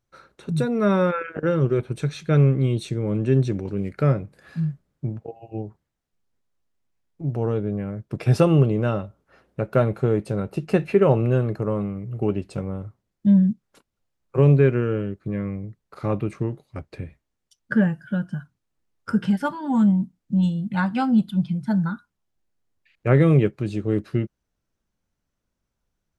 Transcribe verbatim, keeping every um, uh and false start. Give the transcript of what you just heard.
첫째 음, 날은 우리가 도착 시간이 지금 언젠지 모르니까 음, 뭐 뭐라 해야 되냐 뭐 개선문이나 약간 그 있잖아 티켓 필요 없는 그런 곳 있잖아 음. 그런 데를 그냥 가도 좋을 것 같아. 그래, 그러자. 그 개선문이 야경이 좀 괜찮나? 야경 예쁘지 거기 불